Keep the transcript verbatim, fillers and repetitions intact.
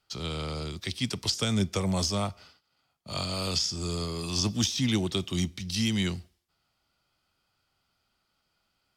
какие-то постоянные тормоза запустили вот эту эпидемию.